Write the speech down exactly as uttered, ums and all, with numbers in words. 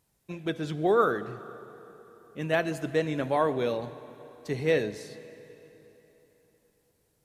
with His Word, and that is the bending of our will to His.